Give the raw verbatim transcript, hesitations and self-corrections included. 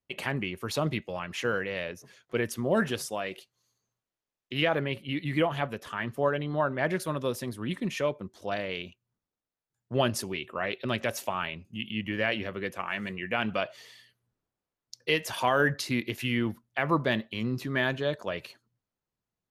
It can be for some people, I'm sure it is, but it's more just like, you got to make, you, you don't have the time for it anymore. And Magic's one of those things where you can show up and play once a week, right? And like, that's fine. You, you do that, you have a good time and you're done. But it's hard to, if you've ever been into Magic, like